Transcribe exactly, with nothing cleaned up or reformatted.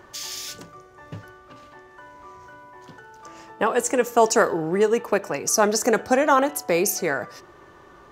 Now it's gonna filter it really quickly. So I'm just gonna put it on its base here.